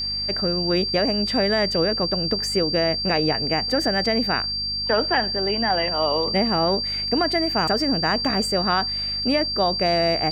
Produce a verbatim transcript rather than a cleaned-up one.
佢會有興趣咧做一個棟篤笑嘅藝人嘅。早晨啊 Jennifer。早晨 Selena 你好。你好。咁啊 Jennifer，首先同大家介紹下呢一個嘅誒